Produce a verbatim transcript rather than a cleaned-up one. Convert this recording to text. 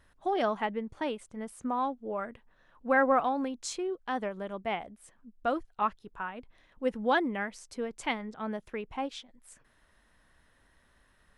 Hoyle had been placed in a small ward where were only two other little beds, both occupied, with one nurse to attend on the three patients.